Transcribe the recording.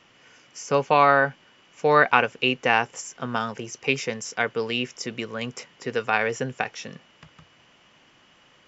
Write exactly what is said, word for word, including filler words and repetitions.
So far, four out of eight deaths among these patients are believed to be linked to the virus infection.